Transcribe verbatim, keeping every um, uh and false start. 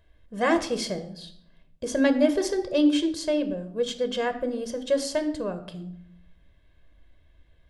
That, he says, is a magnificent ancient saber which the Japanese have just sent to our king.